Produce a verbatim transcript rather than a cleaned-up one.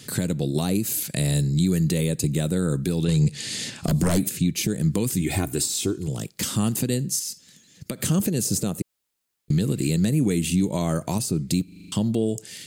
incredible life, and you and Dea together are building a bright future, and both of you have this certain like confidence, but confidence is not the humility. In many ways, you are also deep, humble.